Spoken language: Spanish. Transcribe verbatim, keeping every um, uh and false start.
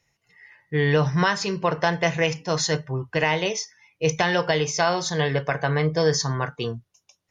Los más importantes restos sepulcrales están localizados en el departamento de San Martín.